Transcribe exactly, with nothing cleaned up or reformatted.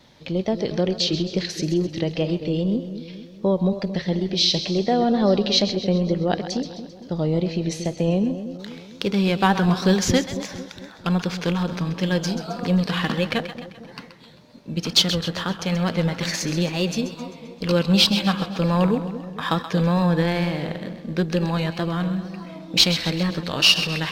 بالشكل ده تقدري تشيليه تغسليه وترجعيه تاني. هو ممكن تخليه بالشكل ده، وانا هوريكي شكل تاني دلوقتي تغيري فيه بالستان كده. هي بعد ما خلصت انا ضفت لها الدانتيله دي دي متحركه بتتشال وتتحط يعني وقت ما تغسليه عادي. الورنيش اللي احنا حطيناه له حطيناه ده ضد الميه طبعا، مش هيخليها تتقشر ولا